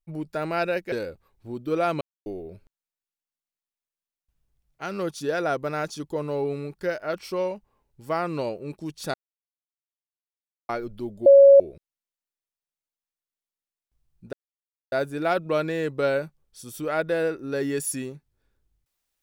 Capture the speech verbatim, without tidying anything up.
butame aɖeke le vudo la me o. Ano tsi elabena tsikɔ nɔ wo ŋu, ke etrɔ va nɔ ŋku tsam do go o. Dadzi la gblɔ nɛ be susu aɖe le ye si.